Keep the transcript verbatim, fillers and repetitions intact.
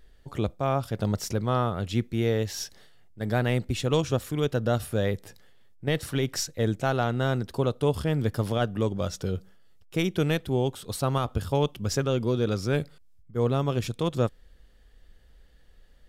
לפח, את המצלמה, ה-ג'י פי אס, נגן ה-אם פי שלוש ואפילו את הדף והעט. נטפליקס העלתה לענן את כל התוכן וקברה את בלוקבאסטר. קייטו נטוורקס עושה מהפכות בסדר גודל הזה בעולם הרשתות וה...